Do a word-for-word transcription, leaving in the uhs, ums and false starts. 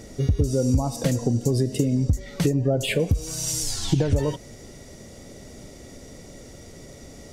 who's a master in compositing, Dan Bradshaw. He does a lot